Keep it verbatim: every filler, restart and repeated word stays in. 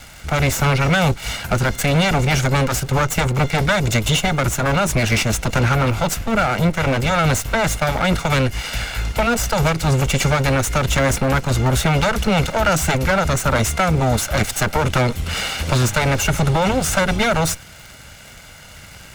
Paris Saint-Germain. Atrakcyjnie również wygląda sytuacja w grupie B, gdzie dzisiaj Barcelona zmierzy się z Tottenhamem Hotspur, a Inter Mediolan z P S V Eindhoven. Ponadto warto zwrócić uwagę na starcie A S Monaco z Borussią Dortmund oraz Galatasaray Istanbul z F C Porto. Pozostajemy przy futbolu. Serbia, Ros